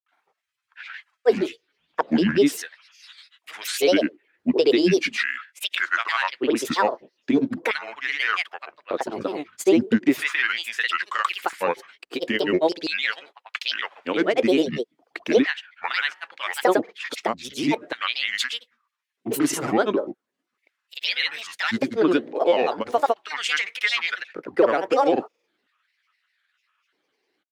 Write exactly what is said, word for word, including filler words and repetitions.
Oi, a polícia. Você, o delegate, secretário policial, tem um canal direto com a população, sempre preferência de o que faz, que tem uma opinião, não é dele, mas a população está diretamente observando. Ele não está dizendo, oh, mas faltou gente aqui ainda, porque o cara tem